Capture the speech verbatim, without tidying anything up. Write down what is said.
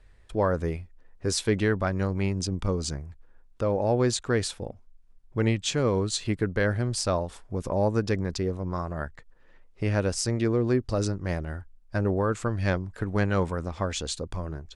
swarthy, his figure by no means imposing, though always graceful. When he chose, he could bear himself with all the dignity of a monarch. He had a singularly pleasant manner, and a word from him could win over the harshest opponent.